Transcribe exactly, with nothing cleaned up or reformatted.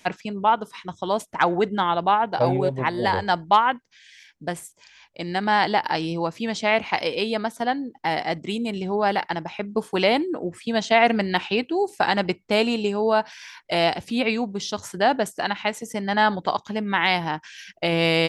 عارفين بعض فاحنا خلاص تعودنا على بعض او ايوه اتعلقنا بالظبط. ببعض. بس انما لا، هو في مشاعر حقيقية مثلا آه، قادرين اللي هو لا انا بحب فلان وفي مشاعر من ناحيته، فانا بالتالي اللي هو آه، في عيوب بالشخص ده بس انا حاسس ان انا متأقلم معاها.